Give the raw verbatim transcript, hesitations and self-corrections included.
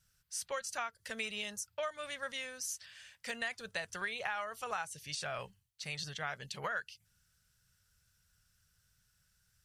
sports talk, comedians, or movie reviews. Connect with that three-hour philosophy show. Change the drive into work.